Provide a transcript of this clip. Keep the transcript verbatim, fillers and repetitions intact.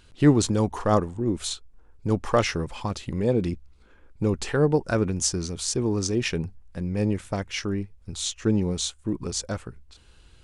Here was no crowd of roofs, no pressure of hot humanity, no terrible evidences of civilization and manufactory and strenuous, fruitless effort.